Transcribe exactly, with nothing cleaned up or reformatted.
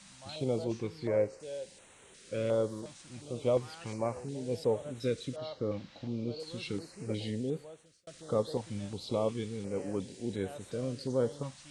Ich finde so, dass wir halt ähm, einen Fünfjahresplan machen, was auch ein sehr typisch für kommunistisches Regime ist. Gab es auch in Jugoslawien, in der U- UdSSR und so weiter.